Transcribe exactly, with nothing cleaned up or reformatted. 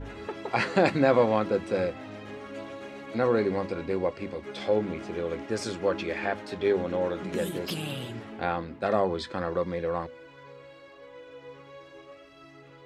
I never wanted to, I never really wanted to do what people told me to do. Like, this is what you have to do in order to get this. Um, that always kind of rubbed me the wrong